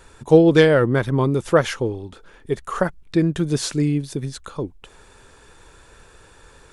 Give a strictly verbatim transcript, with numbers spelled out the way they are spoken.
Cold air met him on the threshold. It crept into the sleeves of his coat.